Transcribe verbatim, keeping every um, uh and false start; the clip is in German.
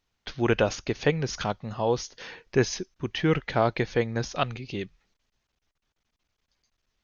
wurde das Gefängniskrankenhaus des Butyrka-Gefängnis angegeben.